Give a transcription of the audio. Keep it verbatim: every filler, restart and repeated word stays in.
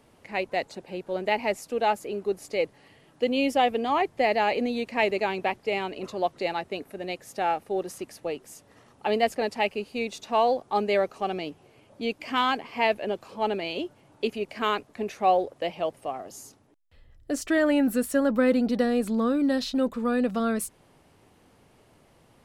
that to people, and that has stood us in good stead. The news overnight that uh, in the U K they're going back down into lockdown, I think, for the next uh, four to six weeks. I mean, that's going to take a huge toll on their economy. You can't have an economy if you can't control the health virus. Australians are celebrating today's low national coronavirus